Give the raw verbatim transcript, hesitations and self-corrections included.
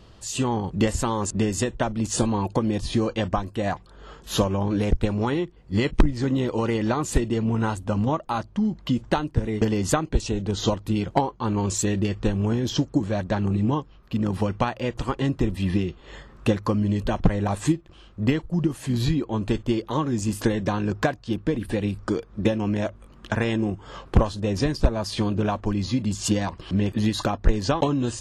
d'essence des établissements commerciaux et bancaires. Selon les témoins, les prisonniers auraient lancé des menaces de mort à tout qui tenterait de les empêcher de sortir, ont annoncé des témoins sous couvert d'anonymat qui ne veulent pas être interviewés. Quelques minutes après la fuite, des coups de fusil ont été enregistrés dans le quartier périphérique dénommé Rénou, proche des installations de la police judiciaire. Mais jusqu'à présent, on ne